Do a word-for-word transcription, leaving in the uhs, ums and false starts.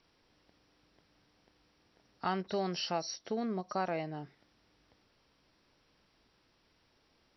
антон шастун макарена